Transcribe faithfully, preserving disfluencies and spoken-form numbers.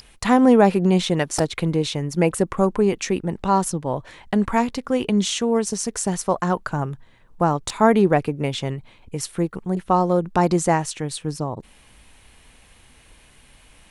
Timely recognition of such conditions makes appropriate treatment possible and practically ensures a successful outcome, while tardy recognition is frequently followed by disastrous results.